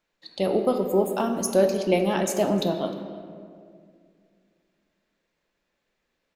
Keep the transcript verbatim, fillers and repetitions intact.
Der obere Wurfarm ist deutlich länger als der untere.